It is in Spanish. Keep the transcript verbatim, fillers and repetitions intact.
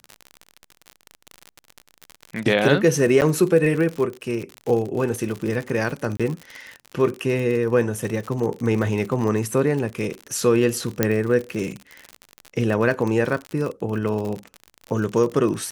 Creo Ya. que sería un superhéroe porque, o bueno, si lo pudiera crear también, porque, bueno, sería como, me imaginé como una historia en la que soy el superhéroe que elabora comida rápido o lo, o lo puedo producir